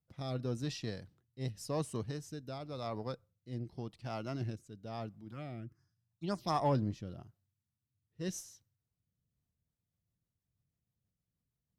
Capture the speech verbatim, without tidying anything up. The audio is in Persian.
پردازش احساس و حس درد و در واقع انکود کردن حس درد بودن، اینا فعال می شدن. حس